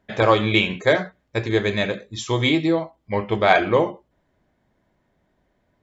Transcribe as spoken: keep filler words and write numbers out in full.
metterò il link, andatevi a vedere il suo video, molto bello.